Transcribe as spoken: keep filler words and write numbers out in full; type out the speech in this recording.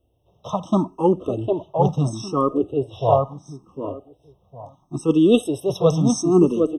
cut him open, him open with his sharp with his claws. And so to Eustace, this was insanity.